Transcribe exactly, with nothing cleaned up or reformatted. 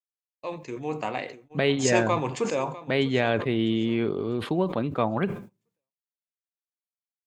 Ông thử mô tả lại Bây sơ qua giờ một chút được không? bây giờ thì, ừ, Phú Quốc vẫn còn rất